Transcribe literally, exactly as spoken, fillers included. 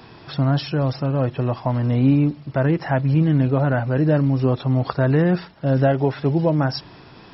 اصلا نشر آثار آیت الله خامنه‌ای برای تبیین نگاه رهبری در موضوعات مختلف در گفتگو با مسئول